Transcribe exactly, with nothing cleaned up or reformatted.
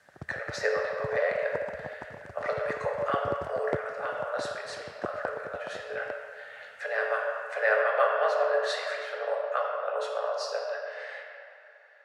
Vi ser någonting på vägen. Man pratar mycket om ammor, att ammorna sprider smittan, för det var ju naturligtvis inte den förnäma, förnäma mamma som hade syfilis, för det var ammorna som man anställde.